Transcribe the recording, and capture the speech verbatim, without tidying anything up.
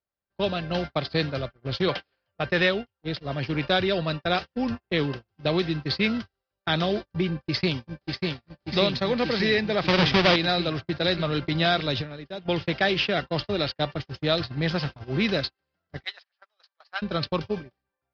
coma nou per cent de la població. La T deu, que és la majoritària, augmentarà un euro, de vuit coma vint-i-cinc a nou coma vint-i-cinc. Doncs, segons el president de la Federació Veïnal de l'Hospitalet, Manuel Piñar, la Generalitat vol fer caixa a costa de les capes socials més desafavorides, aquelles que s'han de desplaçar en transport públic.